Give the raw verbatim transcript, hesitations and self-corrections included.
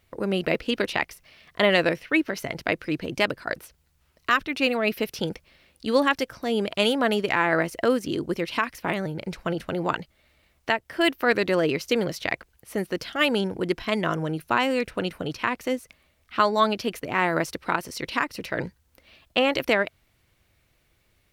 were made by paper checks and another three percent by prepaid debit cards. After January fifteenth, you will have to claim any money the I R S owes you with your tax filing in twenty twenty-one. That could further delay your stimulus check, since the timing would depend on when you file your twenty twenty taxes, how long it takes the I R S to process your tax return, and if there are